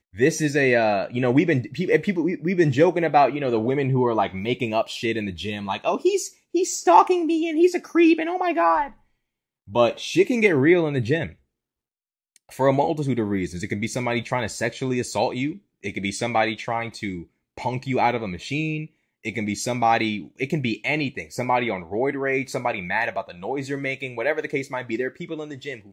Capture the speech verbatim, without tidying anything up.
this is a, uh, you know, we've been, people, we, we've been joking about, you know, the women who are like making up shit in the gym. Like, oh, he's, he's stalking me and he's a creep and oh my God. But shit can get real in the gym for a multitude of reasons. It can be somebody trying to sexually assault you. It could be somebody trying to punk you out of a machine. It can be somebody, it can be anything. Somebody on roid rage, somebody mad about the noise you're making, whatever the case might be. There are people in the gym who